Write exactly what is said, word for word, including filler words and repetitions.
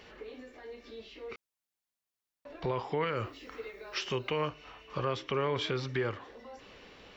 плохое что то расстроился сбер